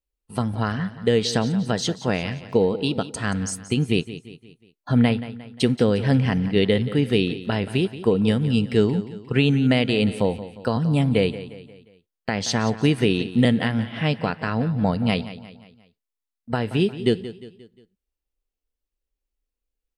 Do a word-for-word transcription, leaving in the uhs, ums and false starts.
Văn hóa, đời sống và sức khỏe của Epoch Times tiếng Việt. Hôm nay, chúng tôi hân hạnh gửi đến quý vị bài viết của nhóm nghiên cứu Green Media Info có nhan đề: Tại sao quý vị nên ăn hai quả táo mỗi ngày? Bài viết được